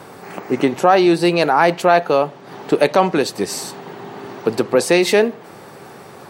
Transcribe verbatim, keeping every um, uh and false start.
You can try using an eye tracker to accomplish this. With the precision,